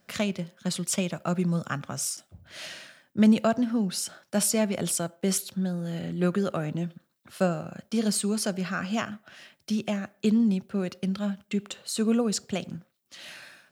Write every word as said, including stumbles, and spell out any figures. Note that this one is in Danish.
konkrete resultater op imod andres. Men i ottende hus, der ser vi altså bedst med øh, lukkede øjne, for de ressourcer, vi har her, de er indeni på et indre, dybt psykologisk plan.